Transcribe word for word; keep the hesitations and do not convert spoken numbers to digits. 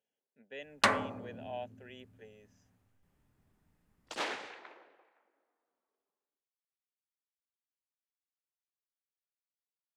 Bin green with R three, please.